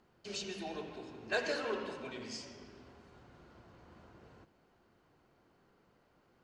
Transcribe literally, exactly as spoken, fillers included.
kimishimiz urib tuxum, nakaz urib tuxum biz.